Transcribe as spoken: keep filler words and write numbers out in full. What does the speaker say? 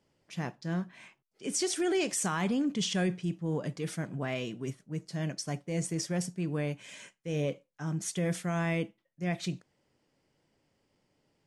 chapter. It's just really exciting to show people a different way with, with turnips. Like there's this recipe where they're um, stir-fried. They're actually